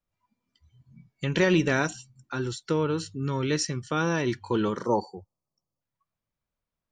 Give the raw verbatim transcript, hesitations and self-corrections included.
En realidad, a los toros no les enfada el color rojo.